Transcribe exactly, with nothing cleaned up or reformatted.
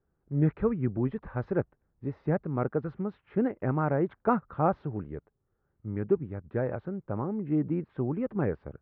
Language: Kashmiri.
مےٚ کھیوٚو یہ بوٗزتھ حسرت ز صحت مرکزس منٛز چھنہٕ ایم آر آیی ہٕچ کانٛہہ خاص سہولیت۔ مےٚ دوٚپ یتھ جایہ آسن تمام جدید سہولیات میسر۔